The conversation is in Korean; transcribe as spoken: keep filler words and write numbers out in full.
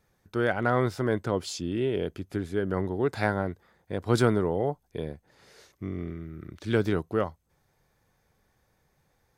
또의 아나운서멘트 없이 비틀즈의 명곡을 다양한 버전으로 예, 음, 들려드렸고요.